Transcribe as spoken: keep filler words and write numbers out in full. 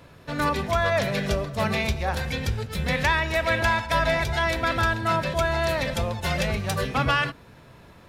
No puedo con ella, me la llevo en la cabeza y mamá no puedo con ella, mamá.